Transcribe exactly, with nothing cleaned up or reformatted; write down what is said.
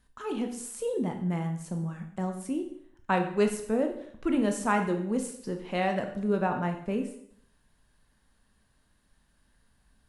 "I have seen that man somewhere, Elsie," I whispered, putting aside the wisps of hair that blew about my face.